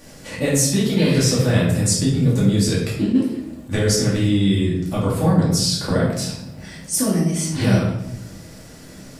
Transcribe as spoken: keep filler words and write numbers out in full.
And speaking of this event, and speaking of the music, mm-hmm. there's going to be a performance, correct? そうなんです。Yeah.